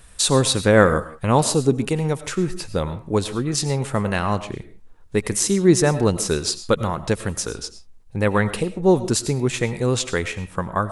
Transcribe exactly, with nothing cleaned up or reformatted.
source of error, and also the beginning of truth to them, was reasoning from analogy. They could see resemblances, but not differences, and they were incapable of distinguishing illustration from argument.